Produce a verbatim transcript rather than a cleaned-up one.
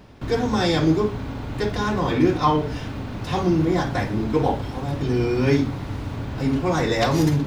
ก็ทำไมอ่ะมึงก็กล้าหน่อยเลือกเอาถ้ามึงไม่อยากแต่งมึงก็บอกพ่อแม่ไปเลยอายุเท่าไหร่แล้วมึง